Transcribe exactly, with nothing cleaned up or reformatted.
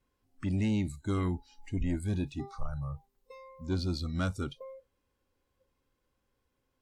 Believe go to the Avidity Primer. This is a method